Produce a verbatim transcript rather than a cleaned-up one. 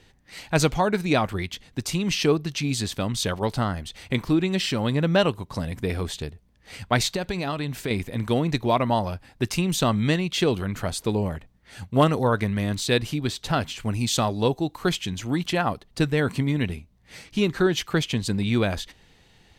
As a part of the outreach, the team showed the Jesus film several times, including a showing at a medical clinic they hosted. By stepping out in faith and going to Guatemala, the team saw many children trust the Lord. One Oregon man said he was touched when he saw local Christians reach out to their community. He encouraged Christians in the U S